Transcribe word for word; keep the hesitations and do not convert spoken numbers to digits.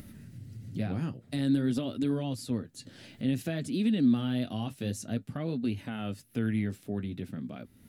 Yeah. Wow. And there was all there were all sorts. And in fact, even in my office, I probably have thirty or forty different Bibles.